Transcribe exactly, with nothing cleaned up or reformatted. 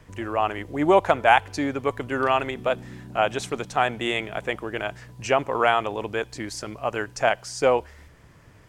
Deuteronomy. We will come back to the book of Deuteronomy, but uh, just for the time being, I think we're going to jump around a little bit to some other texts. So